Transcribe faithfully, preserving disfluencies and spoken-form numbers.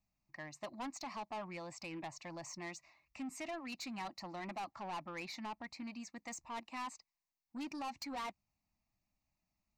that wants to help our real estate investor listeners consider reaching out to learn about collaboration opportunities with this podcast, we'd love to add